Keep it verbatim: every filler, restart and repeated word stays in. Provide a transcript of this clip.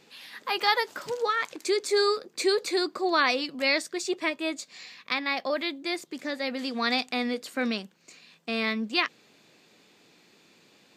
I got a kawaii, tutu, tutu kawaii rare squishy package, and I ordered this because I really want it, and it's for me. And yeah.